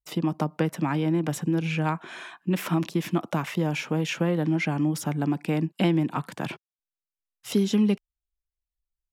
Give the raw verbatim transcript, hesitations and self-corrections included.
في مطبات معينة، بس نرجع نفهم كيف نقطع فيها شوي شوي لنرجع نوصل لمكان آمن أكتر. في جملة